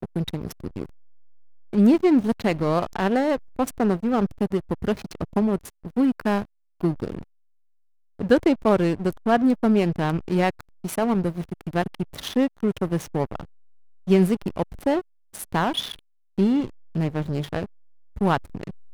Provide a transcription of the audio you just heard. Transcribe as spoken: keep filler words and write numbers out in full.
ukończeniu studiów. Nie wiem dlaczego, ale postanowiłam wtedy poprosić o pomoc wujka Google. Do tej pory dokładnie pamiętam, jak wpisałam do wyszukiwarki trzy kluczowe słowa. Języki obce, staż i, najważniejsze, płatny.